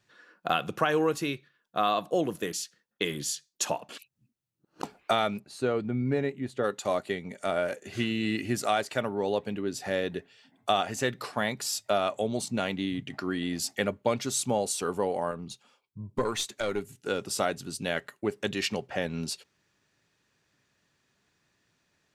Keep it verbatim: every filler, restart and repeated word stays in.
Uh, the priority uh, of all of this is Top. Um, so the minute you start talking, uh, he his eyes kind of roll up into his head. Uh, his head cranks uh, almost ninety degrees, and a bunch of small servo arms burst out of the, the sides of his neck with additional pens.